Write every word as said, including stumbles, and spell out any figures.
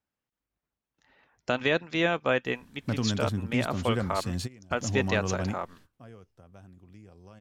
Dann werden wir bei den Mitgliedstaaten mehr Erfolg haben, als wir derzeit haben.